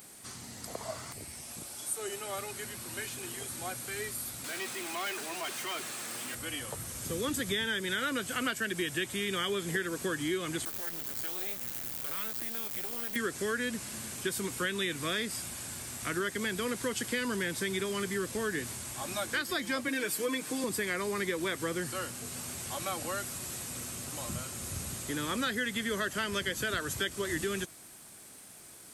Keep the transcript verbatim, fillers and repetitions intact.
So you know I don't give you permission to use my face, anything mine, or my truck in your video. So once again, I mean, I'm not, I'm not trying to be a dick to you. You know, I wasn't here to record you. I'm just recording the facility. But honestly, you know, if you don't want to be recorded, just some friendly advice, I'd recommend don't approach a cameraman saying you don't want to be recorded. I'm not. That's like jumping in a swimming pool and saying I don't want to get wet, brother. Sir, I'm at work. Come on, man. You know, I'm not here to give you a hard time. Like I said, I respect what you're doing.